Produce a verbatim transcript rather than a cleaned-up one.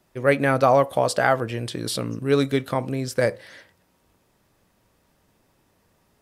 right now dollar cost average into some really good companies that